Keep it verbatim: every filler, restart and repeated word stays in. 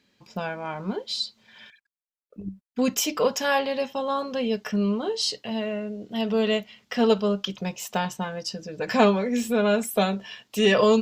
varmış. Butik otellere falan da yakınmış. Ee, hani böyle kalabalık gitmek istersen ve çadırda kalmak istemezsen diye onun